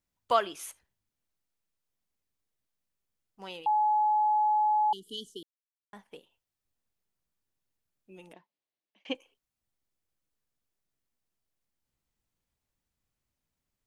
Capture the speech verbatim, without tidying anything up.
Polis. Muy bien. Difícil. Así. Venga.